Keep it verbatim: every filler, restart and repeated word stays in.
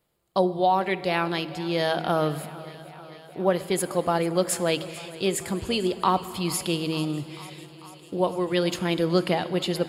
a watered down idea of what a physical body looks like is completely obfuscating what we're really trying to look at, which is the